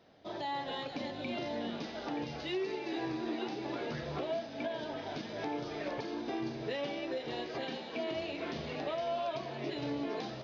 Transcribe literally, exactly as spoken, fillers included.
that I can give to you. But love, baby, that's a game. Oh, to